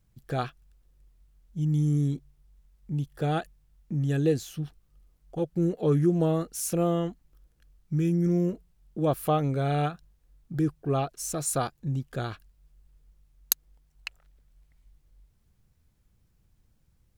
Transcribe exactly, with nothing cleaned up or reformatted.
Ika ini nika nialensu kokun oyuma sram menyu wafanga bekula sasa nika.